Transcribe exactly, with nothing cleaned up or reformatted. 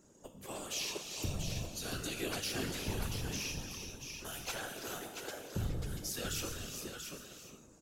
باش زندگی قشنگی من کردم سر شده